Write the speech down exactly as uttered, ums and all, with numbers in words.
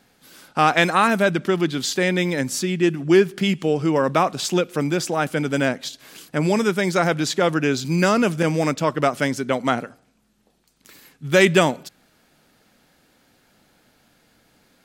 Uh, and I have had the privilege of standing and seated with people who are about to slip from this life into the next. And one of the things I have discovered is none of them want to talk about things that don't matter. They don't.